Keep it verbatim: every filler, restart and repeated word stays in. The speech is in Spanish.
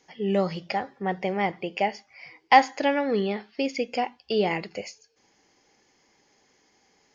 lógica, matemáticas, astronomía, física y artes.